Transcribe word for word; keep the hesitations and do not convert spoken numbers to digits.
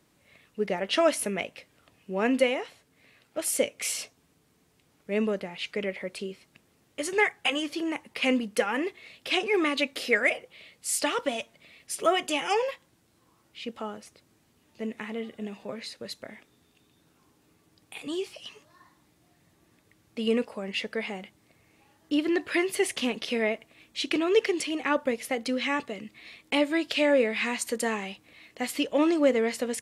We got a choice to make. One death or six. Rainbow Dash gritted her teeth. Isn't there anything that can be done? Can't your magic cure it? Stop it. Slow it down? She paused, then added in a hoarse whisper. Anything? The unicorn shook her head. Even the princess can't cure it. She can only contain outbreaks that do happen. Every carrier has to die. That's the only way the rest of us